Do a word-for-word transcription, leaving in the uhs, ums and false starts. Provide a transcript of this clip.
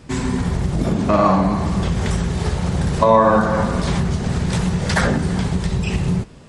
um, are